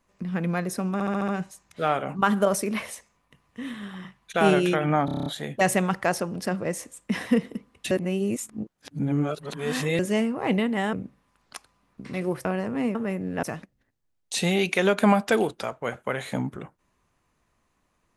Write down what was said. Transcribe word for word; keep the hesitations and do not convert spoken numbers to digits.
Los animales son más, Claro, más dóciles claro, claro, y no, sí. te hacen más caso muchas veces. Entonces, Sí, entonces, bueno, nada, me gusta, ahora me, me- la- o sea, sí, ¿y qué es lo que más te gusta? Pues, por ejemplo.